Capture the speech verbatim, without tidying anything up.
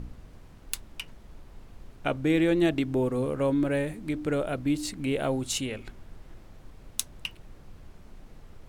Abiriyo nyadiboro romre gi piero abich gi auchiel.